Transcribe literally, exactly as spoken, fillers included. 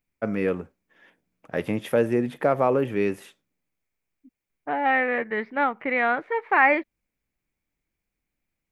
camelo. A gente fazia ele de cavalo às vezes. Ai, meu Deus. Não, criança faz.